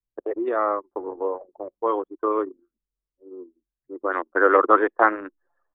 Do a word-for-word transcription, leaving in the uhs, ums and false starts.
batería, un poco con, con juegos y todo. Y, y, y bueno, pero los dos están